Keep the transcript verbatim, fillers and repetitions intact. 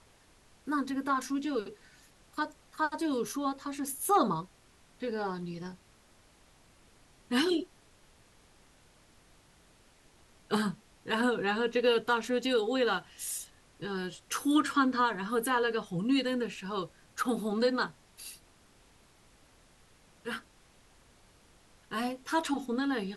那这个大叔就他他就说他是色盲，这个女的，然后啊，然后然后这个大叔就为了呃戳穿他，然后在那个红绿灯的时候闯红灯了。然后哎，他闯红灯了以